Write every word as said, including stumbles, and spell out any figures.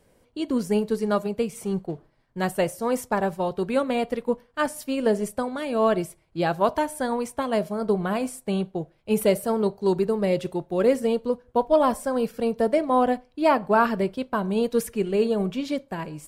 e duzentos e noventa e cinco. Nas sessões para voto biométrico, as filas estão maiores e a votação está levando mais tempo. Em sessão no Clube do Médico, por exemplo, população enfrenta demora e aguarda equipamentos que leiam digitais.